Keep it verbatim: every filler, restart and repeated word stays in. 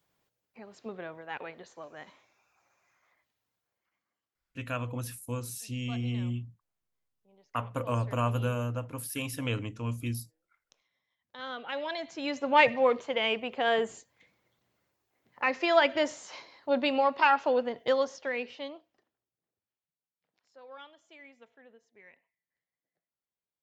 Here, let's move it over that way just a little bit. Explicava como se Just let me know. fosse You can just a, come pro- a closer to prova me. da, da proficiência mesmo. Então eu fiz. Um, I wanted to use the whiteboard today because I feel like this would be more powerful with an illustration. So we're on the series, The Fruit of the Spirit.